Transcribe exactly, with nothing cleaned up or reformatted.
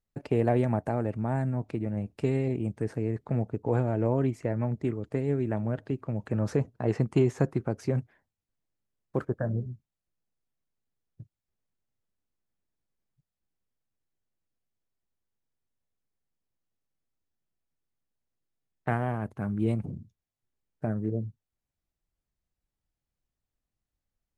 que él había matado al hermano, que yo no sé qué, y entonces ahí es como que coge valor y se arma un tiroteo y la muerte y como que no sé, ahí sentí satisfacción, porque también, ah, también, también,